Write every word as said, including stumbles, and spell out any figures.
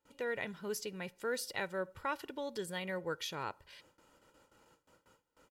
third, I'm hosting my first ever Profitable Designer Workshop.